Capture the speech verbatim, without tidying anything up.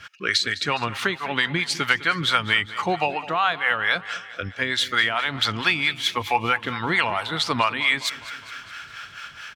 Police say Tillman frequently meets the victims in the Cobalt Drive area and pays for the items and leaves before the victim realizes the money is